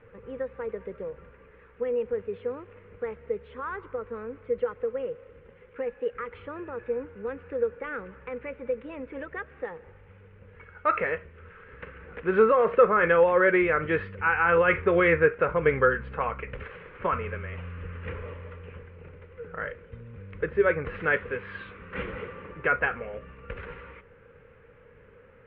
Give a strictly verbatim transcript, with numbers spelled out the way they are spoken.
on either side of the door. When in position, press the charge button to drop the weight. Press the action button once to look down, and press it again to look up, sir. Okay. This is all stuff I know already. I'm just, I, I like the way that the hummingbirds talk. It's funny to me. Alright. Let's see if I can snipe this. Got that mole.